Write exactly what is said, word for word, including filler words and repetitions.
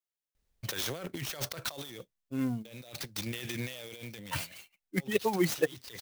avantajı var. üç hafta kalıyor. Hmm. Ben de artık dinleye dinleye öğrendim yani. Biliyor mu işte?